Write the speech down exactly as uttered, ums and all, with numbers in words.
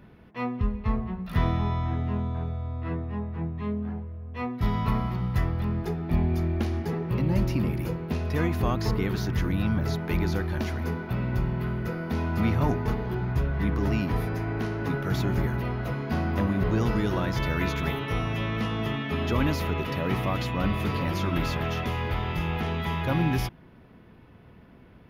In nineteen eighty, Terry Fox gave us a dream as big as our country. We hope, we believe, we persevere, and we will realize Terry's dream. Join us for the Terry Fox Run for Cancer Research. Coming this